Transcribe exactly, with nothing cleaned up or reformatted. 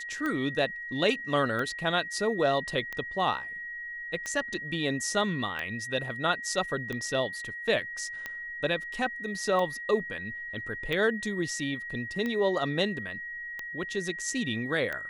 true that late learners cannot so well take the ply, except it be in some minds that have not suffered themselves to fix, but have kept themselves open and prepared to receive continual amendment, which is exceeding rare.